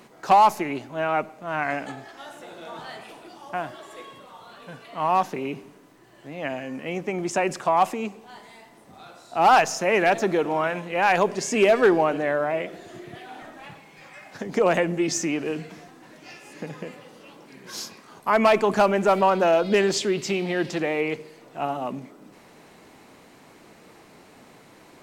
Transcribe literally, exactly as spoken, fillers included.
Coffee. Well, uh, uh, coffee. Man, anything besides coffee? Us. Hey, that's a good one. Yeah, I hope to see everyone there, right? Go ahead and be seated. I'm Michael Cummins. I'm on the ministry team here today. Um,